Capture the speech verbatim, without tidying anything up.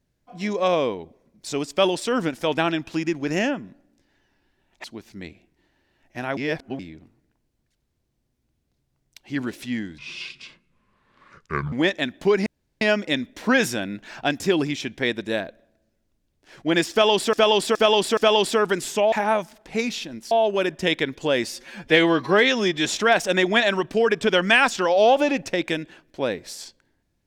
you owe. So his fellow servant fell down and pleaded with him. With me, and I will give you. He refused and went and put him in prison until he should pay the debt. When his fellow fellow fellow fellow servants saw have patience, all what had taken place, they were greatly distressed, and they went and reported to their master all that had taken place.